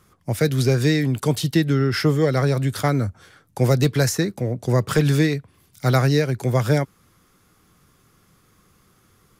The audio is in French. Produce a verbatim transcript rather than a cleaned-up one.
En fait, vous avez une quantité de cheveux à l'arrière du crâne qu'on va déplacer, qu'on, qu'on va prélever à l'arrière et qu'on va réimplanter.